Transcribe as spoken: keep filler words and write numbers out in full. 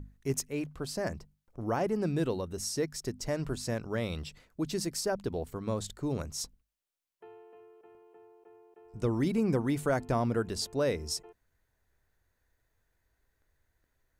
It's eight percent, right in the middle of the six to ten percent range, which is acceptable for most coolants. The reading the refractometer displays